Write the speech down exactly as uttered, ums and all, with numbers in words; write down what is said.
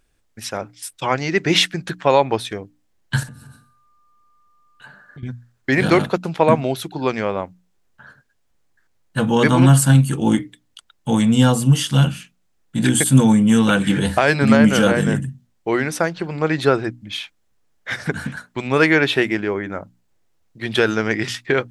Mesela saniyede beş bin tık falan basıyor. Benim dört Ya, katım falan mouse'u kullanıyor adam. ya bu Ve adamlar bunu sanki oy, oyunu yazmışlar. Bir de üstüne oynuyorlar gibi aynen bir aynen aynen. mücadeleydi. Oyunu sanki bunlar icat etmiş. Bunlara göre şey geliyor oyuna. Güncelleme geliyor.